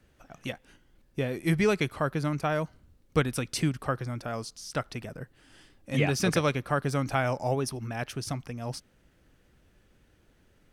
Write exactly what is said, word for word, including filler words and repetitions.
tile. Yeah. Yeah, it would be like a Carcassonne tile, but it's like two Carcassonne tiles stuck together. In yeah, the sense okay. of like a Carcassonne tile always will match with something else.